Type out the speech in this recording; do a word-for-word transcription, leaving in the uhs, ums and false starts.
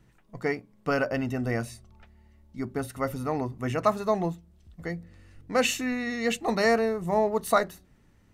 ok? Para a Nintendo D S. E eu penso que vai fazer download. Veja, já está a fazer download, ok? Mas se este não der, vão ao outro site.